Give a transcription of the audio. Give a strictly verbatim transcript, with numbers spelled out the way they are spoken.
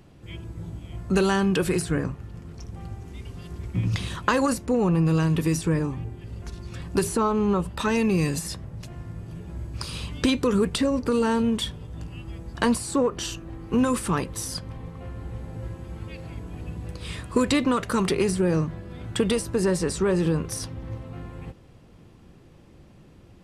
The land of Israel. I was born in the land of Israel, the son of pioneers, people who tilled the land and sought no fights, who did not come to Israel to dispossess its residents.